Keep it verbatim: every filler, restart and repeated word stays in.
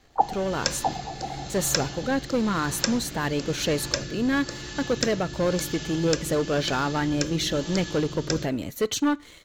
kontrola astme. Za svakoga tko ima astmu starijeg od šest godina, ako treba koristiti lijek za ublažavanje više od nekoliko puta mjesečno,